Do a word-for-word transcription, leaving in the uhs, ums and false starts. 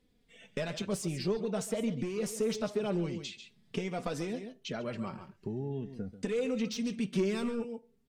Era tipo assim, jogo da Série B, sexta-feira à noite. Quem vai fazer? Thiago Asmar. Puta. Treino de time pequeno,